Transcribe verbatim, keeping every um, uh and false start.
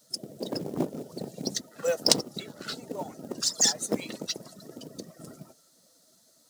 Lift. Keep, keep going. Nice feet.